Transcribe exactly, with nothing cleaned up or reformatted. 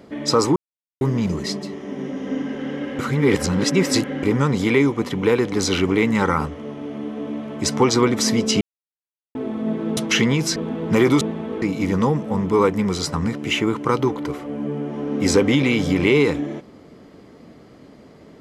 созвучие милость. В нефти времен елей употребляли для заживления ран, использовали в светильнике. Пшеницы, наряду с и вином, он был одним из основных пищевых продуктов. Изобилие елея